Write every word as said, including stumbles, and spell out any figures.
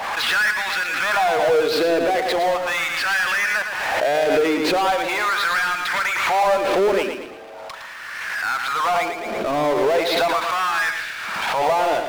Stables and Velo was uh, back toward the tail end. Uh, the time here is around twenty-four and forty. After the running of race number five for Lana.